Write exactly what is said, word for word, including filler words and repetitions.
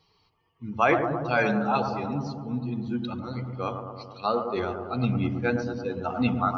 In weiten Teilen Asiens und in Südamerika strahlt der Anime-Fernsehsender Animax